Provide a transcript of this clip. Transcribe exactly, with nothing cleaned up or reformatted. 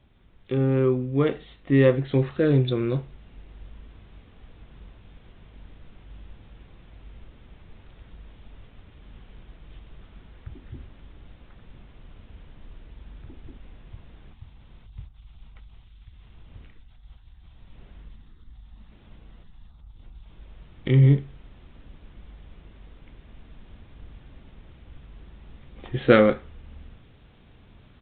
Euh, ouais, c'était avec son frère, il me semble, non? Mhm. C'est ça, ouais.